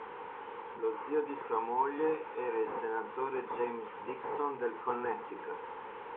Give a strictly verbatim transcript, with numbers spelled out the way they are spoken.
Lo zio di sua moglie era il senatore James Dixon del Connecticut.